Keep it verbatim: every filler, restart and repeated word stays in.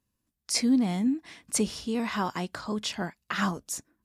Tune in to hear how I coach her out